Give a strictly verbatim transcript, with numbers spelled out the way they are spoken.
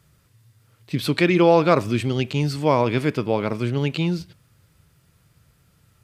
Tipo, se eu quero ir ao Algarve dois mil e quinze, vou à Gaveta do Algarve dois mil e quinze